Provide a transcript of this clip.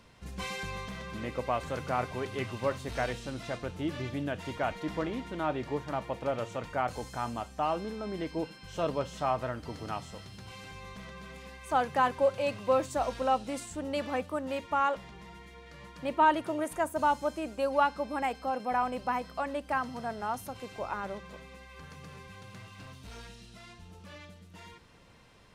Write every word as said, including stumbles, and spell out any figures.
नेकपा सरकारको एक वर्ष कार्य समीक्षाप्रति विभिन्न टीका टिप्पणी, चुनावी घोषणापत्र र सरकारको काममा तालमेल नमिलेको सर्वसाधारणको गुनासो। सरकारको एक वर्ष उपलब्धि शून्य भएको नेपाल नेपाली कांग्रेसका सभापति देउवाको भनाई, कर बढाउने बाहेक अन्य काम हुन नसकेको आरोप।